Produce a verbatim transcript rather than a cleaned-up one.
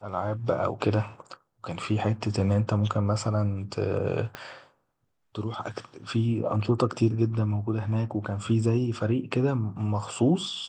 ألعاب بقى وكده. وكان في حتة إن أنت ممكن مثلا ت- تروح أكت... في أنشطة كتير جدا موجودة هناك، وكان في زي فريق كده مخصوص